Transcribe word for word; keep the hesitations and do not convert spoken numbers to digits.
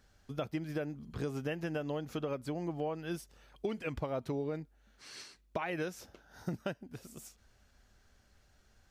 nachdem sie dann Präsidentin der neuen Föderation geworden ist und Imperatorin. Beides. Das ist